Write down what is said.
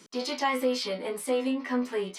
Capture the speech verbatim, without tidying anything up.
Digitization and saving complete.